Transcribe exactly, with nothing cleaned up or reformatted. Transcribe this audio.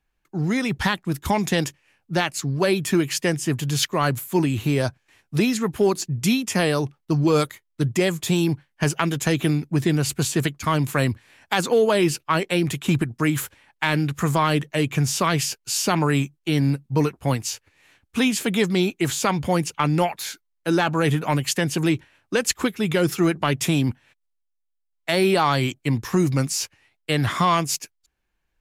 really packed with content that's way too extensive to describe fully here. These reports detail the work the dev team has undertaken within a specific time frame. As always, I aim to keep it brief and provide a concise summary in bullet points. Please forgive me if some points are not elaborated on extensively. Let's quickly go through it by team. A I improvements, enhanced